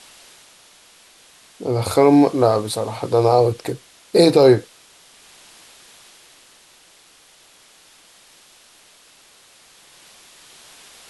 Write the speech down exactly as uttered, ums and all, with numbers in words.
ادخلهم لا بصراحة، ده انا اوت كده. ايه طيب.